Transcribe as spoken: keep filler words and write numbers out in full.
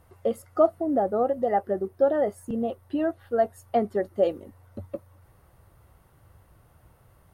Es co-fundador de la productora de cine Pure Flix Entertainment.